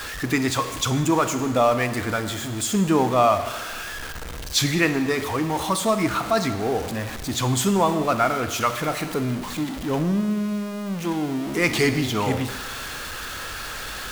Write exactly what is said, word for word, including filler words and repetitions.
그때 이제 저, 정조가 죽은 다음에 이제 그 당시 순조가 즉위를 했는데 거의 뭐 허수아비 핫빠지고 네. 이제 정순왕후가 나라를 쥐락펴락했던 영조의 계비죠. 계비.